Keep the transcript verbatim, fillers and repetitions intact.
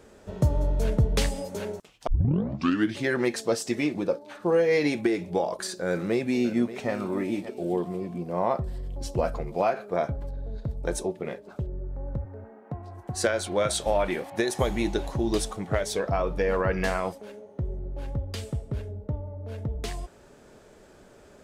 David here, MixBuzz T V, with a pretty big box, and maybe you can read or maybe not. It's black on black, but let's open it. It says Wes Audio. This might be the coolest compressor out there right now.